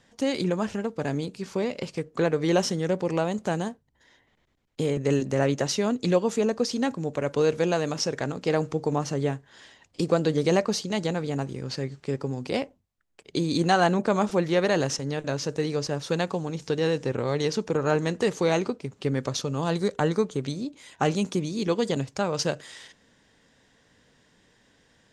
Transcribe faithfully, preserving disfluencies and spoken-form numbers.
Y lo más raro para mí que fue, es que, claro, vi a la señora por la ventana eh, del- de la habitación y luego fui a la cocina como para poder verla de más cerca, ¿no? Que era un poco más allá. Y cuando llegué a la cocina ya no había nadie, o sea, que como, ¿qué? Y, y nada, nunca más volví a ver a la señora, o sea, te digo, o sea, suena como una historia de terror y eso, pero realmente fue algo que, que me pasó, ¿no? Algo, algo que vi, alguien que vi y luego ya no estaba, o sea,